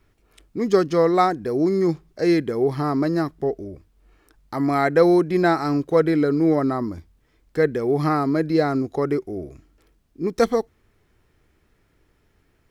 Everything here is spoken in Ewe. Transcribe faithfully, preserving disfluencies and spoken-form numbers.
Nudzɔdzɔ la ɖewo nyo eye ɖewo hã menyakpɔ o. Ame aɖewo ɖina aŋkɔɖi le nuwɔna me ke ɖewo hã meɖia aŋkɔɖi o. Nuteƒe